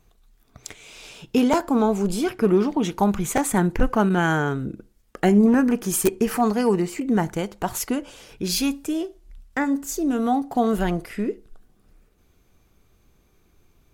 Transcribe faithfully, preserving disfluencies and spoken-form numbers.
Et là, comment vous dire que le jour où j'ai compris ça, c'est un peu comme un, un immeuble qui s'est effondré au-dessus de ma tête parce que j'étais intimement convaincue